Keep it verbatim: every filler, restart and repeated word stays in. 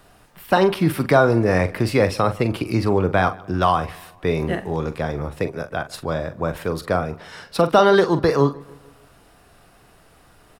Thank you for going there, because yes, I think it is all about life being yeah. all a game. I think that that's where, where Phil's going. So I've done a little bit of